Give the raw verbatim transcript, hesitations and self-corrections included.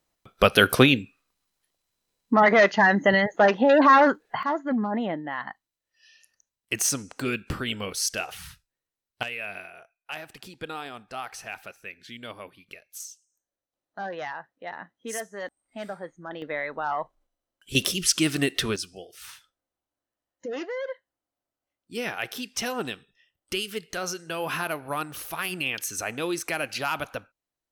but they're clean. Marco chimes in and is like, hey, how, how's the money in that? It's some good primo stuff. I, uh, I have to keep an eye on Doc's half of things. You know how he gets. Oh, yeah, yeah. He doesn't handle his money very well. He keeps giving it to his wolf. David? Yeah, I keep telling him. David doesn't know how to run finances. I know he's got a job at the